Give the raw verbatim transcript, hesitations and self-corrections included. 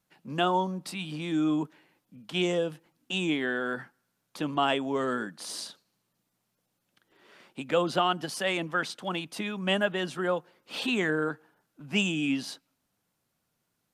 known to you, give ear to my words. He goes on to say in verse twenty-two, men of Israel, hear these